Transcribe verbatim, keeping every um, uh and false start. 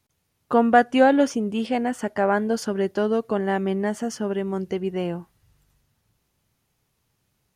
Combatió a los indígenas acabando sobre todo con la amenaza sobre Montevideo.